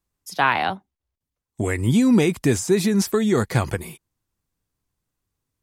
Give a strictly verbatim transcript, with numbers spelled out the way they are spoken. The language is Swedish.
Style. When you make decisions for your company,